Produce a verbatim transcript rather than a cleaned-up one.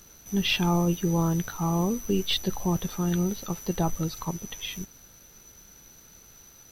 Nashao Yuan Kao reached the quarterfinals of the doubles competition.